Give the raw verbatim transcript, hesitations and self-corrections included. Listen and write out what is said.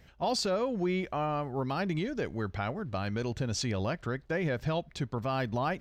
Also, we are reminding you that we're powered by Middle Tennessee Electric. They have helped to provide light